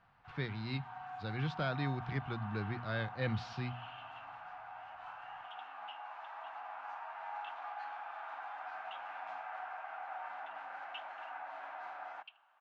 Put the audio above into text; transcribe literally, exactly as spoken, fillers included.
férié. Vous avez juste à aller au w w w point r m c